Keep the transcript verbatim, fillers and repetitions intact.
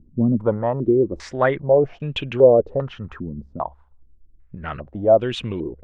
One of the men gave a slight motion to draw attention to himself. None of the others moved.